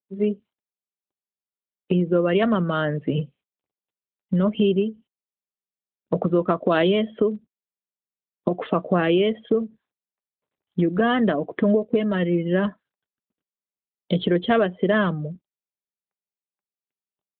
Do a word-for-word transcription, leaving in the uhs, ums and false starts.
eizooba ry'amamanzi, nohiri, okuzooka kwa Yesu, okufa kwa Yesu, Uganda okutunga okwemalirira, ekiro ky'abasiraamu,